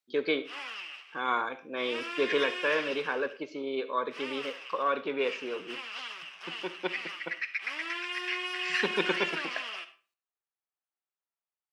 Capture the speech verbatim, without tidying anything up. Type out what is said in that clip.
क्योंकि हाँ, नहीं क्योंकि लगता है मेरी हालत किसी और की भी है और की भी ऐसी होगी।